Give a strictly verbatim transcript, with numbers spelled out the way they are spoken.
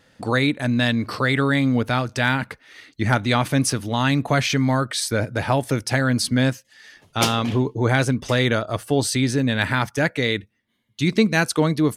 great. And then cratering without Dak. You have the offensive line question marks, the, the health of Tyron Smith, um, who, who hasn't played a, a full season in a half decade. Do you think that's going to